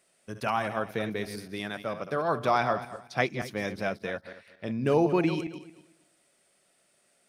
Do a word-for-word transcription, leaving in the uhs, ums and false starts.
the diehard fan bases of the N F L, but there are diehard Titans fans out there, and nobody